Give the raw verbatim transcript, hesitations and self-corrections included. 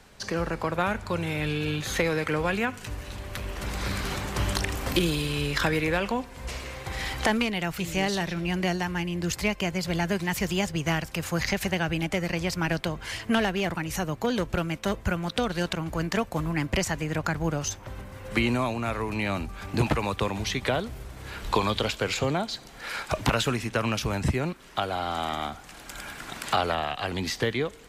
Quiero recordar con el C E O de Globalia y Javier Hidalgo. También era oficial la reunión de Aldama en Industria que ha desvelado Ignacio Díaz Vidart, que fue jefe de gabinete de Reyes Maroto. No la había organizado Koldo, prometo, promotor de otro encuentro con una empresa de hidrocarburos. Vino a una reunión de un promotor musical con otras personas para solicitar una subvención a la, a la, al Ministerio